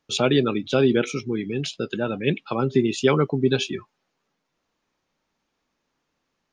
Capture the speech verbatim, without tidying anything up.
És necessari analitzar diversos moviments detalladament abans d'iniciar una combinació.